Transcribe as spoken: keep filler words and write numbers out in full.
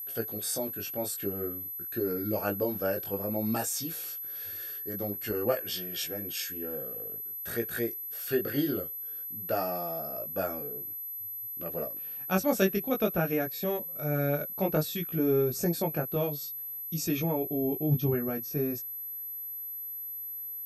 fait qu'on sent que je pense que, que leur album va être vraiment massif. Et donc, euh, ouais, je suis euh, très, très fébrile d'à... Ben, euh, ben voilà. Asma, ça a été quoi, toi, ta réaction euh, quand tu as su que le cinq cent quatorze, il s'est joint au, au Joyride? C'est...